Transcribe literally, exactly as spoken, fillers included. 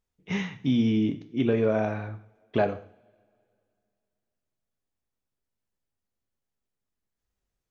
y, y lo iba, claro.